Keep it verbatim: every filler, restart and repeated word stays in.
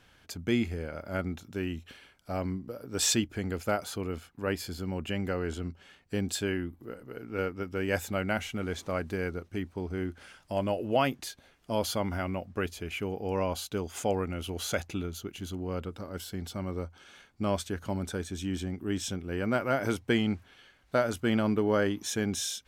to be here, and the um, the seeping of that sort of racism or jingoism into the, the, the ethno-nationalist idea that people who are not white are somehow not British or, or are still foreigners or settlers, which is a word that I've seen some of the nastier commentators using recently. And that, that has been that has been underway since